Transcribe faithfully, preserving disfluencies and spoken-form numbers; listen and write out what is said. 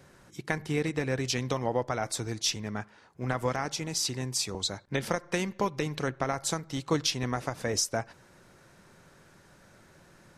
I cantieri dell'erigendo nuovo Palazzo del Cinema, una voragine silenziosa. Nel frattempo, dentro il palazzo antico il cinema fa festa.